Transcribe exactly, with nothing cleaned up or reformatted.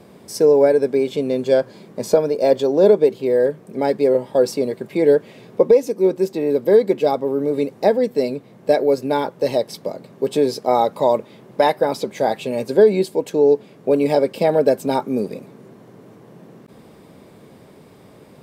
silhouette of the Beijing Ninja and some of the edge a little bit here. It might be hard to see on your computer, but basically what this did is a very good job of removing everything that was not the hex bug, which is uh, called background subtraction, and it's a very useful tool when you have a camera that's not moving.